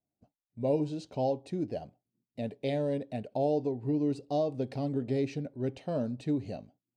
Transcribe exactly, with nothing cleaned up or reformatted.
Moses called to them, and Aaron and all the rulers of the congregation returned to him.